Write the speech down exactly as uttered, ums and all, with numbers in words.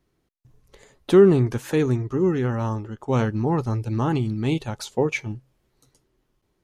Turning the failing brewery around required more than the money in Maytag's fortune.